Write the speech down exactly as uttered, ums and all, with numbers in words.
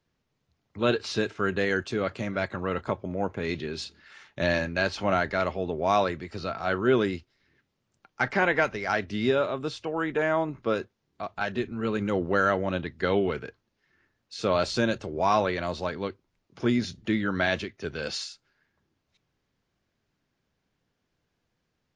let it sit for a day or two. I came back and wrote a couple more pages, and that's when I got a hold of Wally, because I, I really, I kind of got the idea of the story down, but I didn't really know where I wanted to go with it. So I sent it to Wally, and I was like, look, please do your magic to this.